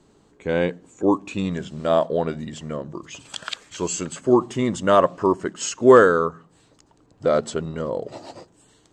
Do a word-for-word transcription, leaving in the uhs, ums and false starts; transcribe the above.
Okay, fourteen is not one of these numbers. So since fourteen is not a perfect square, that's a no.